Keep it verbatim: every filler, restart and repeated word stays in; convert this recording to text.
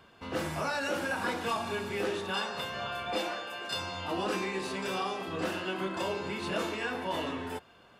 Alright, a little bit of high cocktail for you this time. I want to hear you sing along with a little number called Please Help Me I'm Falling.